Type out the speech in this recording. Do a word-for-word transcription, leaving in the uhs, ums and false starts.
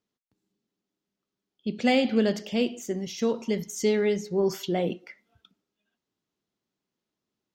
He played Willard Cates in the short-lived series "Wolf Lake".